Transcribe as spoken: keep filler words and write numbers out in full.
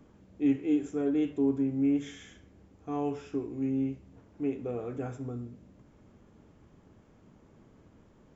if it's likely to diminish how should we make the adjustment